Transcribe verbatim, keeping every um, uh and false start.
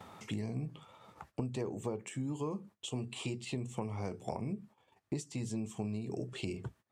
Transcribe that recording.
spielen und der Ouvertüre zum Käthchen von Heilbronn ist die Sinfonie Op.